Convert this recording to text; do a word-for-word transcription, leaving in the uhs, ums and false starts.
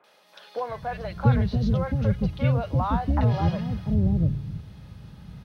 Former President Carter's historic trip to Cuba live at eleven.